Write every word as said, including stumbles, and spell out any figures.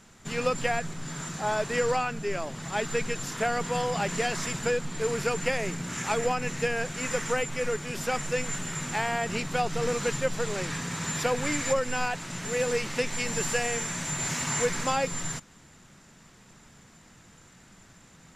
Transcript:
You look at uh, the Iran deal. I think it's terrible. I guess he felt it was okay. I wanted to either break it or do something, and he felt a little bit differently. So we were not really thinking the same. With Mike,